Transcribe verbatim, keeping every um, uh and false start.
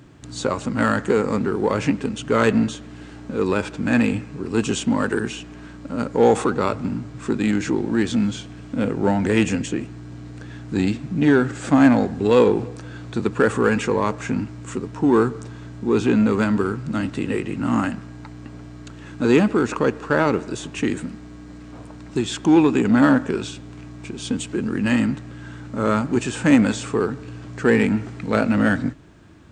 South America, under Washington's guidance, uh, left many religious martyrs, uh, all forgotten for the usual reasons, uh, wrong agency. The near final blow to the preferential option for the poor was in November nineteen eighty-nine. Now, the emperor is quite proud of this achievement. The School of the Americas, which has since been renamed, uh, which is famous for training Latin American,